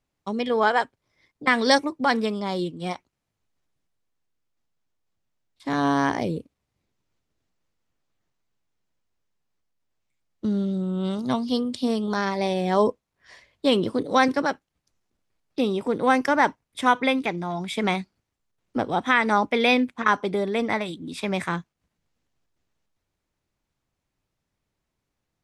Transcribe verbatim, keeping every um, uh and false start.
อ๋อไม่รู้ว่าแบบนางเลือกลูกบอลยังไงอย่างเงี้ยใช่อืมน้องเฮงเฮงมาแล้วอย่างนี้คุณอ้วนก็แบบอย่างนี้คุณอ้วนก็แบบชอบเล่นกับน้องใช่ไหมแบบว่าพาน้องไปเล่นพาไปเดินเล่นอะไรอย่างนี้ใช่ไหมคะ